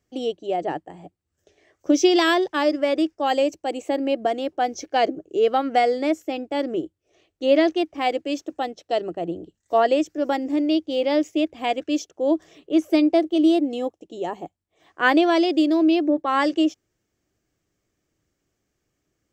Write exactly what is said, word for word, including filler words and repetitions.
लिए किया जाता है। खुशीलाल आयुर्वेदिक कॉलेज परिसर में बने पंचकर्म एवं वेलनेस सेंटर में केरल के थेरेपिस्ट पंचकर्म करेंगे। कॉलेज प्रबंधन ने केरल से थेरेपिस्ट को इस सेंटर के लिए नियुक्त किया है। आने वाले दिनों में भोपाल के